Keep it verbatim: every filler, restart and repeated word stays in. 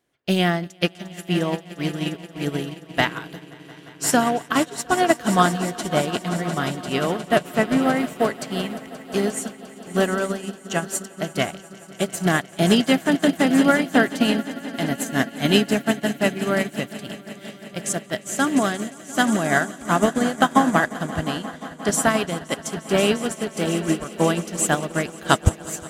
and it can feel really, really bad. So I just wanted to come on here today and remind you that February fourteenth is literally just a day. It's not any different than February thirteenth, and it's not any different than February fifteenth, except that someone, somewhere, probably at the Hallmark Company, decided that today was the day we were going to celebrate couples.